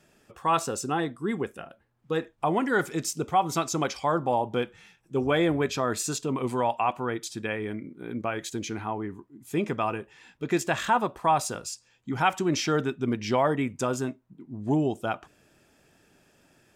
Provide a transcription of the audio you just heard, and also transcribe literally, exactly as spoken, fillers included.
process. And I agree with that. But I wonder if it's the problem's not so much hardball, but the way in which our system overall operates today, and, and by extension, how we think about it. Because to have a process, you have to ensure that the majority doesn't rule that.